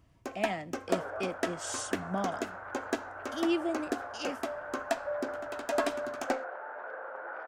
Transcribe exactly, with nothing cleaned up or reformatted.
And if it is small, even if